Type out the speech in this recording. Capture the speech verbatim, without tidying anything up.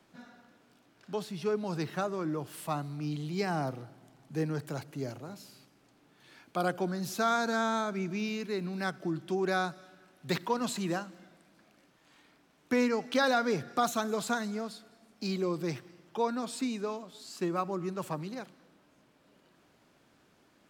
Vos y yo hemos dejado lo familiar de nuestras tierras para comenzar a vivir en una cultura desconocida, pero que a la vez pasan los años y lo desconocido se va volviendo familiar.